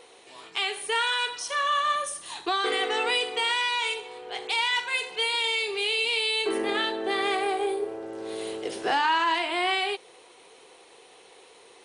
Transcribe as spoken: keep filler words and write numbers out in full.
And some just want everything, but everything means nothing if I